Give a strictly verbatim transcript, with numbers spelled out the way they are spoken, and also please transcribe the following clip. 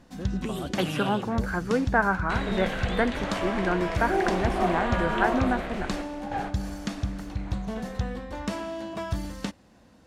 Elle se rencontre à Vohiparara vers d'altitude dans le parc national de Ranomafana.